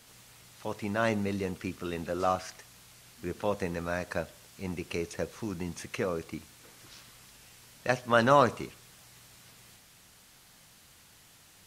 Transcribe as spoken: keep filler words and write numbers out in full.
forty-nine million people in the last report in America indicates have food insecurity. That's minority.